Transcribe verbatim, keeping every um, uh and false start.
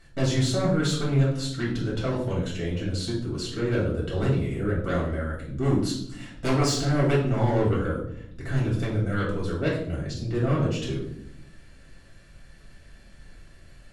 As you saw her swinging up the street to the telephone exchange in a suit that was straight out of the Delineator and brown American boots, there was style written all over her, the kind of thing that Mariposa recognized and did homage to.